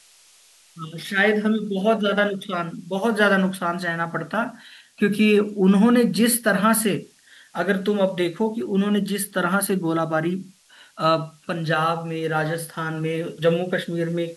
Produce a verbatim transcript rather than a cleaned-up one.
हाँ, शायद हमें बहुत ज्यादा नुकसान बहुत ज्यादा नुकसान सहना पड़ता, क्योंकि उन्होंने जिस तरह से, अगर तुम अब देखो कि उन्होंने जिस तरह से गोलाबारी अ, पंजाब में, राजस्थान में, जम्मू कश्मीर में